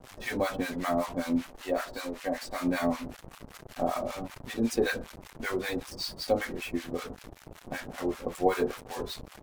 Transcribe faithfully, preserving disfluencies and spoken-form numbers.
too much in his mouth, and he accidentally drank some down. Uh, he didn't say that there was any stomach issues, but I, I would avoid it, of course.